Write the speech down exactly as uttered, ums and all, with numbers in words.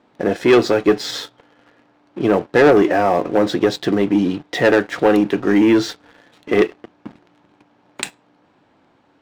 and it feels like it's, you know, barely out. Once it gets to maybe ten or twenty degrees, it